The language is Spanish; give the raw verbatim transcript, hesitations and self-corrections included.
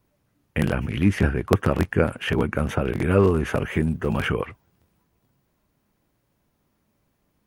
En las milicias de Costa Rica llegó a alcanzar el grado de sargento mayor.